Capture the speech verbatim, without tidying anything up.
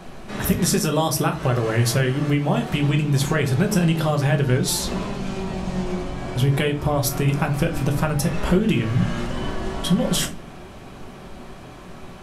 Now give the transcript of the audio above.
I think this is the last lap, by the way, so we might be winning this race. I don't see any cars ahead of us as we go past the advert for the Fanatec podium. So I'm not sure.